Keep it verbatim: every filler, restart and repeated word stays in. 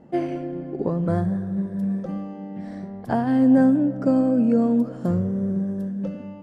我们爱能够永恒。